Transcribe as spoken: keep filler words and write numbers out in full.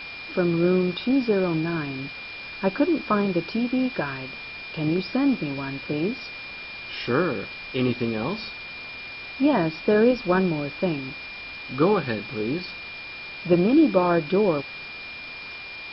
From room two oh nine. I couldn't find the T V guide. Can you send me one, please? Sure. Anything else? Yes, there is one more thing. Go ahead, please. The minibar door